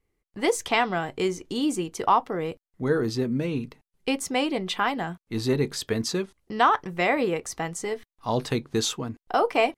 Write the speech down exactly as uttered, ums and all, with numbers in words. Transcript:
This camera is easy to operate. Where is it made? It's made in China. Is it expensive? Not very expensive. I'll take this one. Okay.